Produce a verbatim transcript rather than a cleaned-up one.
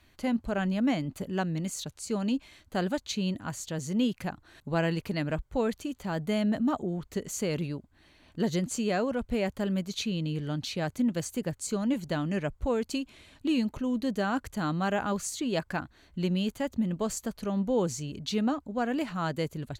temporanjament l-amministrazzjoni tal-vaċċin AstraZeneca wara li kien hemm rapporti ta' demm maqut serju. L-Aġenzija Ewropea tal-Mediċini llonċjat investigazzjoni f'dawn ir-rapporti li jinkludu dak ta' mara Awstrijaka li mietet minn bosta trombożi ġimgħa wara li ħadet il-vaċċin.